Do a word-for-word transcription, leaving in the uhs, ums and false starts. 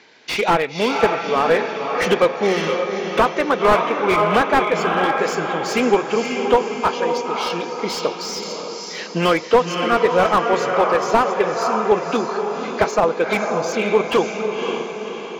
și are multe măduloare și după cum toate mădularele trupului, măcar că sunt multe, sunt un singur trup, tot așa este și Hristos. Noi toți, în adevăr, am fost botezați de un singur Duh, ca să alcătuim un singur trup.